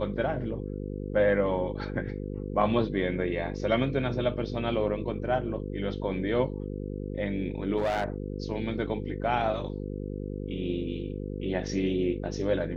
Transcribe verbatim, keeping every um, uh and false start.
encontrarlo, pero vamos viendo ya. Solamente una sola persona logró encontrarlo y lo escondió en un lugar sumamente complicado y, y así, así va el anime.